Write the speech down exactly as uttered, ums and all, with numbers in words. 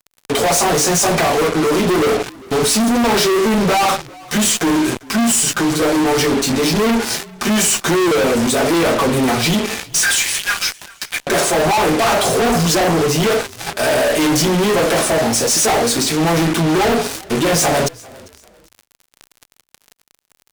trois cents et cinq cents calories de l'heure. Donc si vous mangez une barre plus que, plus que vous avez mangé au petit déjeuner, plus que euh, vous avez euh, comme énergie, ça suffit largement performant et pas trop vous alourdir euh, et diminuer votre performance. C'est ça, parce que si vous mangez tout le long, eh bien ça va